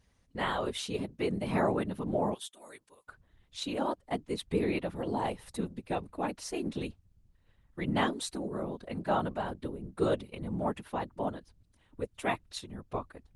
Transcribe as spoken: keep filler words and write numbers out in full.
Now, if she had been the heroine of a moral storybook, she ought at this period of her life to have become quite saintly, renounced the world and gone about doing good in a mortified bonnet, with tracts in her pocket,